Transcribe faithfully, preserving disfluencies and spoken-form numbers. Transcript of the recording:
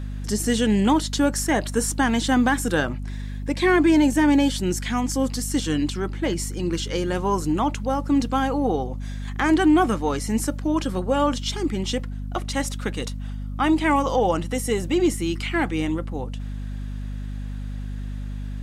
Decision not to accept the Spanish ambassador. The Caribbean Examinations Council's decision to replace English A-levels not welcomed by all. And another voice in support of a World Championship of Test Cricket. I'm Carol Orr and this is B B C Caribbean Report.